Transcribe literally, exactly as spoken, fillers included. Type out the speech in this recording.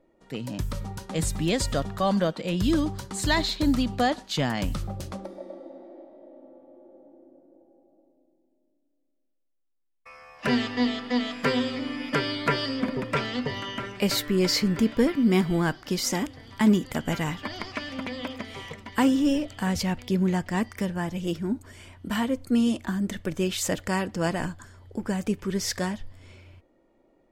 हैं। S B S dot com dot A you slash Hindi पर जाएं। एस बी एस हिंदी पर मैं हूं आपके साथ अनीता बरार। आइए आज आपकी मुलाकात करवा रही हूं भारत में आंध्र प्रदेश सरकार द्वारा उगादी पुरस्कार